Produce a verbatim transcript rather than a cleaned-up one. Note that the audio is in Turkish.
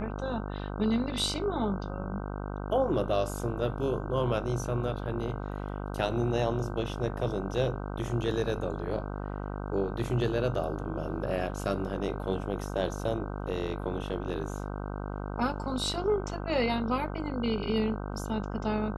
Da önemli bir şey mi oldu? Olmadı aslında. Bu normalde insanlar hani kendine yalnız başına kalınca düşüncelere dalıyor. Bu düşüncelere daldım ben de. Eğer sen hani konuşmak istersen eee, konuşabiliriz. Aa, konuşalım tabii. Yani var benim bir yarım saat kadar